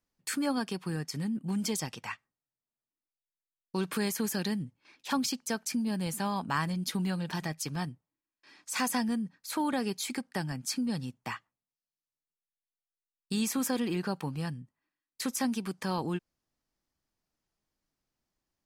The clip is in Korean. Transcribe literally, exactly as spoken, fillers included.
투명하게 보여주는 문제작이다. 울프의 소설은 형식적 측면에서 많은 조명을 받았지만 사상은 소홀하게 취급당한 측면이 있다. 이 소설을 읽어보면 초창기부터 울